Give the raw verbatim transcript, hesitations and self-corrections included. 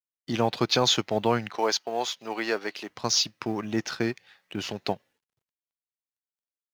Il entretient cependant une correspondance nourrie avec les principaux lettrés de son temps.